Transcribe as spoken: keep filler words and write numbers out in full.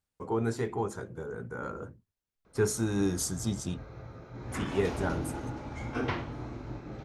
过那些过程的人的，就是实际体体验这样子。